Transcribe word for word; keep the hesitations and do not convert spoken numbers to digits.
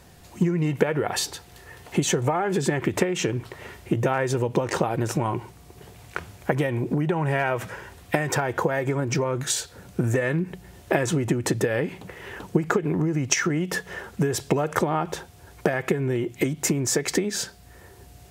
You need bed rest. He survives his amputation. He dies of a blood clot in his lung. Again, we don't have anticoagulant drugs then as we do today. We couldn't really treat this blood clot back in the eighteen sixties.